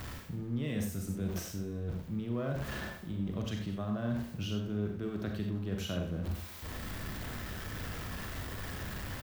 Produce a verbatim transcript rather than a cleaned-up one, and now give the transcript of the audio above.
nie jest zbyt miłe i oczekiwane, żeby były takie długie przerwy.